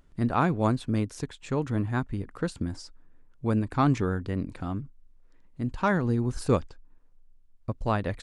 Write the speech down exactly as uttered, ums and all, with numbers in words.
And I once made six children happy at Christmas, when the conjurer didn't come, entirely with soot, applied